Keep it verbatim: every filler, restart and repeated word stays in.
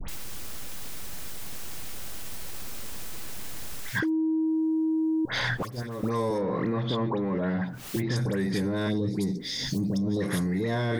No, no, no son como las pizzas tradicionales, ni un tamaño familiar,